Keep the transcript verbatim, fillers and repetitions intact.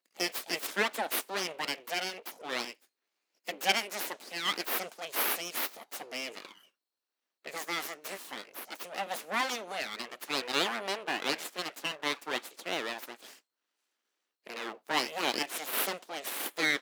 It, it fucking explained, but it didn't, like, it didn't disappear, it simply ceased to be there. Because there's a difference. It was really weird at the time, and I remember, I just want to turn back to what you told, I was like, you know, but yeah, it just simply stopped